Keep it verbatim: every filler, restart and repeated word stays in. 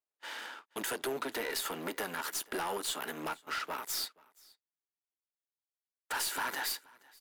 und verdunkelte es von Mitternachtsblau zu einem matten Schwarz. Was war das?